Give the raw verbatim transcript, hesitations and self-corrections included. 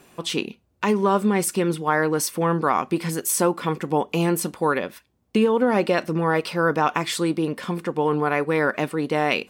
I love my Skims wireless form bra because it's so comfortable and supportive. The older I get, the more I care about actually being comfortable in what I wear every day.